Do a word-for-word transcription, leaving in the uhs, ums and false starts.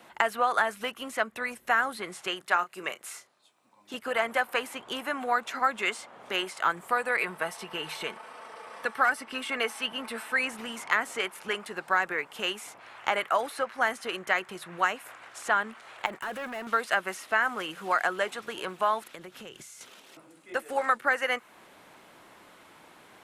as well as leaking some three thousand state documents. He could end up facing even more charges based on further investigation. The prosecution is seeking to freeze Lee's assets linked to the bribery case, and it also plans to indict his wife, son, and other members of his family who are allegedly involved in the case. The former president